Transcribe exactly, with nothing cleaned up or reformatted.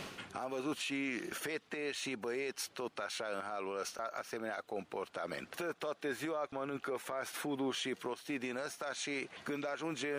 Am văzut și fete și băieți tot așa în halul ăsta, asemenea comportament. Toată ziua mănâncă fast food-ul și prostii din ăsta și când ajunge